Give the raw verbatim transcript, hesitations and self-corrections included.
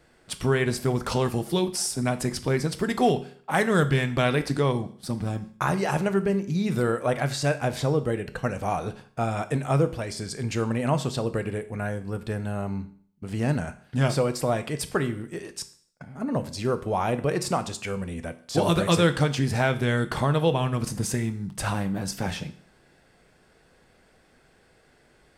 This parade is filled with colorful floats, and that takes place. It's pretty cool. I've never been, but I'd like to go sometime. I, I've never been either. Like I've set, I've celebrated Carnival uh, in other places in Germany, and also celebrated it when I lived in um, Vienna. Yeah. So it's like it's pretty. It's I don't know if it's Europe wide, but it's not just Germany that celebrates. Well, other other it. countries have their carnival, but I don't know if it's at the same time as Fasching.